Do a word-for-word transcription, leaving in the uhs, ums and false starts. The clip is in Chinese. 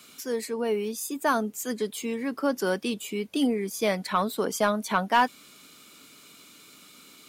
寺是位于西藏自治区日喀则地区定日县长所乡强嘎